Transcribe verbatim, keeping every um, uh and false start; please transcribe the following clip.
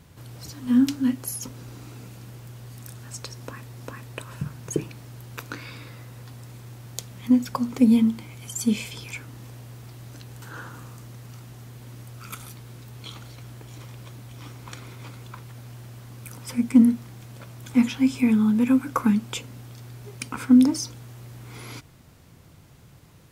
So now let's let's just pipe, pipe it off and see. And it's called again Zephyr. So I can actually hear a little bit of a crunch from this.